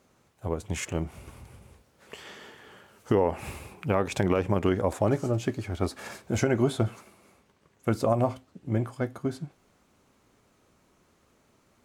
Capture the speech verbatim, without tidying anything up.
Aber ist nicht schlimm. Ja, jage ich dann gleich mal durch Auphonic und dann schicke ich euch das. Schöne Grüße. Willst du auch noch MinCorrect grüßen?